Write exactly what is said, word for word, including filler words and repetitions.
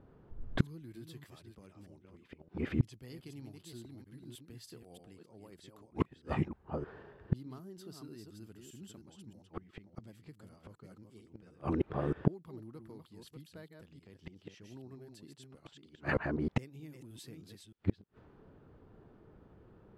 Du har lyttet til Kvartibolt Morgenbriefing. Vi er tilbage igen i morgen tidlig med byens bedste overblik over F C K. Vi er meget interesserede i at vide, hvad du synes om vores morgenbriefing, og hvad vi kan gøre for at gøre den endnu bedre. Brug et par minutter på at give os feedback. Der ligger et link i shownoterne til et spørgeskema. Den her udsendelse